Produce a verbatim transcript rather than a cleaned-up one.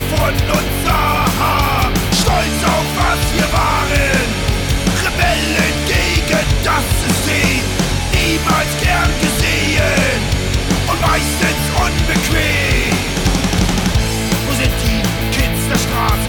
von unser stolz auf was wir waren, Rebellen gegen das System, niemals gern gesehen und meistens unbequem. Wo sind die Kids der Straße?